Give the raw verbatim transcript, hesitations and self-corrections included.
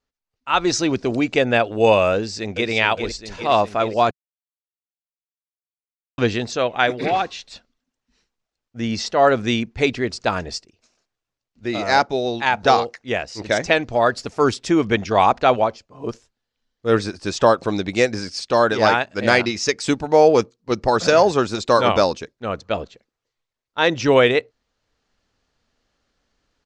obviously with the weekend that was and getting out was tough. I watched television, so I watched the start of the Patriots dynasty. The uh, Apple, Apple doc. Yes. Okay. It's ten parts. The first two have been dropped. I watched both. Or is it to start from the beginning? Does it start at yeah, like the yeah. ninety-six Super Bowl with, with Parcells, or does it start no, with Belichick? No, it's Belichick. I enjoyed it.